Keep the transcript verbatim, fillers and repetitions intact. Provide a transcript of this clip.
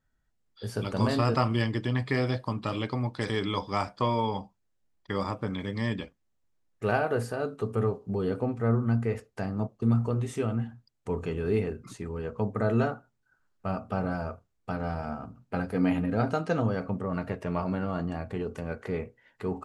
La cosa Exactamente. también que tienes que descontarle como que los gastos que vas a tener en ella. Claro, exacto, pero voy a comprar una que está en óptimas condiciones, porque yo dije, si voy a comprarla pa- para, para, para que me genere bastante, no voy a comprar una que esté más o menos dañada, que yo tenga que, que buscar